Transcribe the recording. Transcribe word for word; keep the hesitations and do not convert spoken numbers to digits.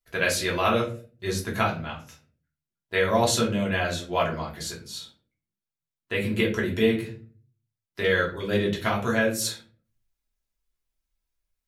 that I see a lot of is the cottonmouth. They are also known as water moccasins. They can get pretty big. They're related to copperheads.